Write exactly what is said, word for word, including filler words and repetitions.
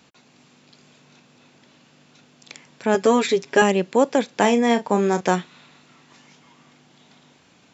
продолжить гарри поттер тайная комната